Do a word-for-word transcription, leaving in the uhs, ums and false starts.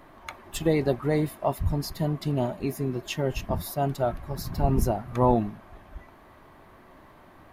Today the grave of Constantina is in the church of Santa Costanza, Rome.